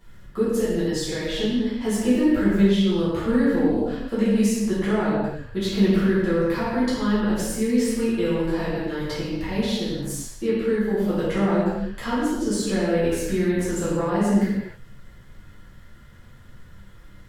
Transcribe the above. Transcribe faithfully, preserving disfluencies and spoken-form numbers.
Goods Administration has given provisional approval for the use of the drug, which can improve the recovery time of seriously ill COVID nineteen patients. The approval for the drug comes as Australia experiences a rise in